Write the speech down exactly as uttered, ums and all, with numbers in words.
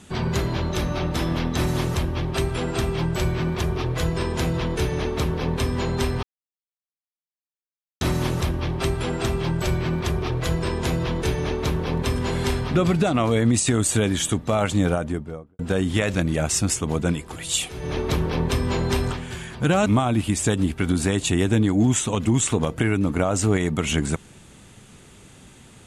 Dobar dan, ovo je emisija U središtu pažnje Radio Beograda jedan, ja sam Slobodan Nikolić. Rad malih i srednjih preduzeća jedan je od uslova prirodnog razvoja i bržeg zapošljavanja.